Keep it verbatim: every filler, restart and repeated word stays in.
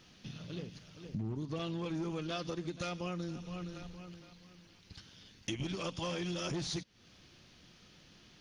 ബുറുദ എന്ന് പറയുന്നത് വല്ലാത്തൊരു കിതാബാണ്. ഇബ്നു അത്താഇല്ലാഹി